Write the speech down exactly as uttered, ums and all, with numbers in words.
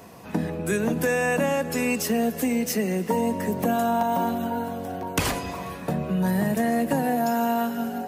दिल तेरे पीछे पीछे देखता मैं रह गया।